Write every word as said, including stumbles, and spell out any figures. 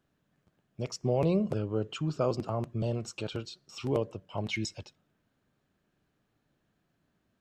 Next morning there were two thousand armed men scattered throughout the palm trees at